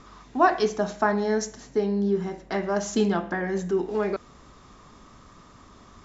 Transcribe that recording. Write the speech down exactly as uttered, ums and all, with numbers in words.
What is the funniest thing you have ever seen your parents do oh my god